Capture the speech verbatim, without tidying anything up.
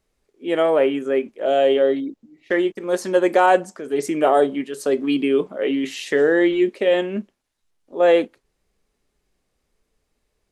You know, like he's like, uh, "Are you sure you can listen to the gods?" Because they seem to argue just like we do. Are you sure you can, like,